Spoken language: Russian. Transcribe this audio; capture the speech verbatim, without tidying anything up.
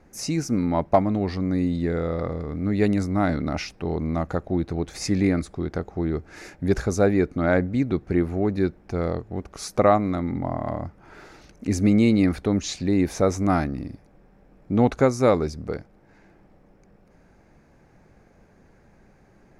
Нацизм, помноженный, ну, я не знаю на что, на какую-то вот вселенскую такую ветхозаветную обиду, приводит вот к странным изменениям, в том числе и в сознании. Но вот, казалось бы,